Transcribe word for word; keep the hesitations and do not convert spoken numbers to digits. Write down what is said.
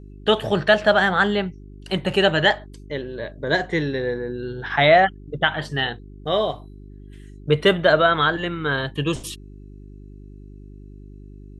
تدخل تالتة بقى يا معلم. انت كده بدأت ال... بدأت ال- الحياة بتاع اسنان. اه. بتبدأ بقى يا معلم، آه، تدوس.